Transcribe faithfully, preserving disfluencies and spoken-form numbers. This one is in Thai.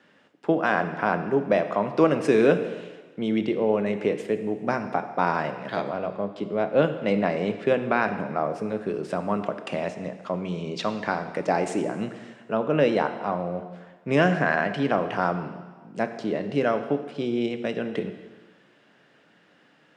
ผู้อ่านผ่านรูปแบบของตัวหนังสือมีวิดีโอในเพจ Facebook บ้างปะปายนะครับว่าเราก็คิดว่าเออไหนๆเพื่อนบ้านของเราซึ่งก็คือ Salmon Podcast เนี่ยเขามีช่องทางกระจายเสียงเราก็เลยอยากเอาเนื้อหาที่เราทำนักเขียนที่เราคุกคีไปจนถึง